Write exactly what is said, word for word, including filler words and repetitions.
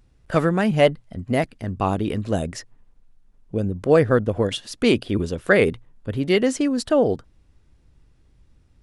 Cover my head and neck and body and legs." When the boy heard the horse speak, he was afraid, but he did as he was told.